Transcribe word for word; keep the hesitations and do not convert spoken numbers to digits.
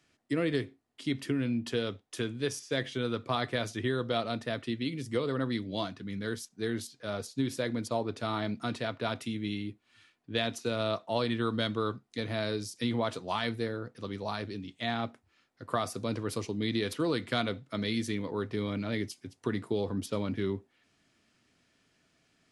You don't need to keep tuning to to this section of the podcast to hear about Untapped T V. You can just go there whenever you want. I mean, there's there's uh, new segments all the time. Untapped dot T V. That's uh, all you need to remember. It has, and you can watch it live there. It'll be live in the app across a bunch of our social media. It's really kind of amazing what we're doing. I think it's it's pretty cool from someone who